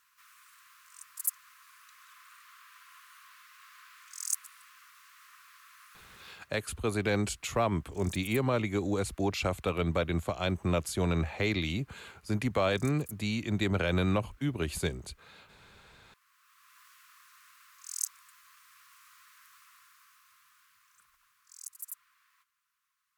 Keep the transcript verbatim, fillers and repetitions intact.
Ex-Präsident Trump und die ehemalige U S-Botschafterin bei den Vereinten Nationen Haley sind die beiden, die in dem Rennen noch übrig sind.